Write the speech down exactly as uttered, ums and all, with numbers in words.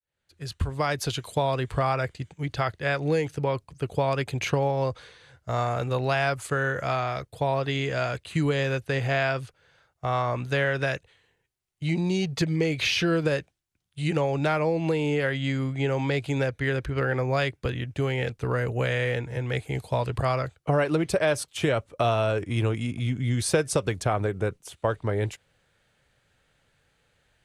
is provide such a quality product. We talked at length about the quality control uh, and the lab for uh, quality uh, Q A that they have um, there, that you need to make sure that, you know, not only are you, you know, making that beer that people are going to like, but you're doing it the right way and, and making a quality product. All right, let me t ask Chip, uh, you know, you, you said something, Tom, that, that sparked my interest.